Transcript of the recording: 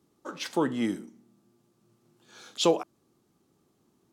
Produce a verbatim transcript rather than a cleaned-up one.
for you. So